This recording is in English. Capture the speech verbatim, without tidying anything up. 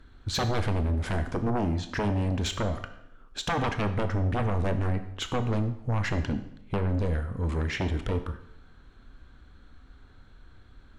significant in the fact that Louise, dreamy and distraught, stood at her bedroom bureau that night scribbling Washington here and there over a sheet of paper.